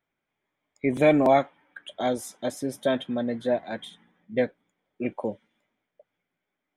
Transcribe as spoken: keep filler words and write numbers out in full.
He then worked as assistant manager at Delco.